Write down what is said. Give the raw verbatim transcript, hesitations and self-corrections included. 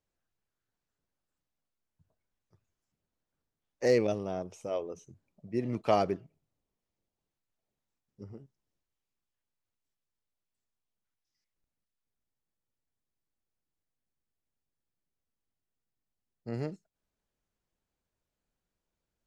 Eyvallah abi, sağ olasın. Bir mukabil. Hı hı. Hı hı.